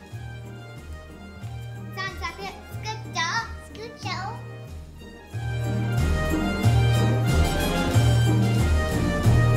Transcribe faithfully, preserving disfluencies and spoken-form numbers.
Jangan sampai sekejap, sekejap.